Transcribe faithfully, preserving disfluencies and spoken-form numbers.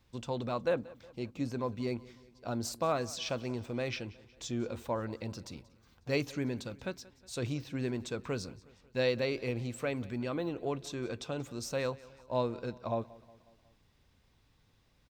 told about them. He accused them of being um, spies shuttling information to a foreign entity. They threw him into a pit, so he threw them into a prison. They, they, uh, he framed Binyamin in order to atone for the sale of, uh, of